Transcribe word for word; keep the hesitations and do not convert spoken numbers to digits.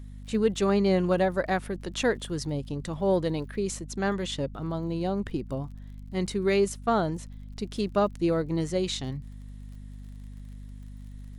She would join in whatever effort the church was making to hold and increase its membership among the young people and to raise funds to keep up the organization.